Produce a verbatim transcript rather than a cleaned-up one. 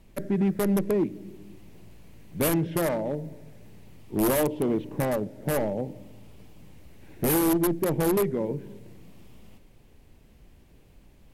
Deputy from the faith. Then Saul, who also is called Paul, filled with the Holy Ghost,